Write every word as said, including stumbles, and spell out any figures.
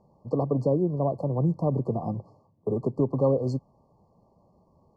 telah berjaya menyelamatkan wanita berkenaan dari Ketua Pegawai Eksekutif